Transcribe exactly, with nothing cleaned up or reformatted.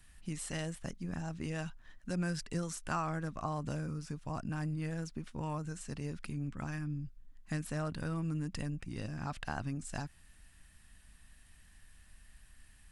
He says that you have here the most ill-starred of all those who fought nine years before the city of King Priam, and sailed home in the tenth year after having sacked